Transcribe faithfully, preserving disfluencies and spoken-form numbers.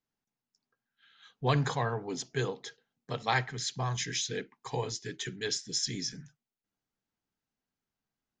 One car was built, but lack of sponsorship caused it to miss the season.